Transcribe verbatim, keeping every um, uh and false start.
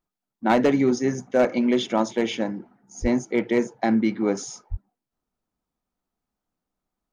Neither uses the English translation, since it is ambiguous.